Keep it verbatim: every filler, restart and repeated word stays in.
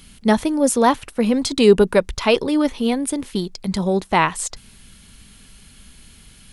Nothing was left for him to do but grip tightly with hands and feet and to hold fast.